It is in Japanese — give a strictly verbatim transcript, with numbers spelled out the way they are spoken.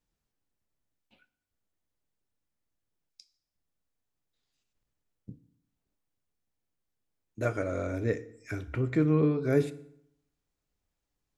だからね、あの東京の外資